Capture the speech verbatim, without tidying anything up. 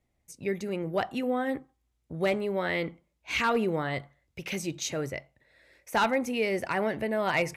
You're doing what you want, when you want, how you want, because you chose it. Sovereignty is, I want vanilla ice